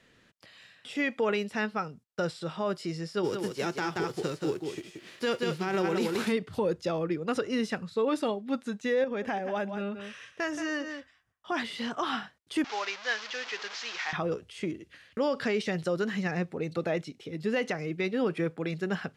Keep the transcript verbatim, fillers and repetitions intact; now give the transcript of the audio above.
去柏林参访的时候，其实是我自己要搭火车过去，这就引发了我另外一波焦虑。我那时候一直想说，为什么不直接回台湾呢？但是后来觉得哇，去柏林真的是就会觉得自己还好有趣。如果可以选择，我真的很想在柏林多待几天。就再讲一遍，就是我觉得柏林真的很